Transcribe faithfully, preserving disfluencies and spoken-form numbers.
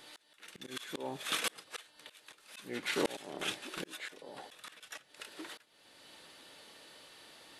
neutral, neutral, neutral.